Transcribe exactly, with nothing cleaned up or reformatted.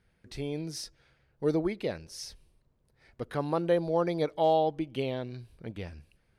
Routines were the weekends. But come Monday morning, it all began again.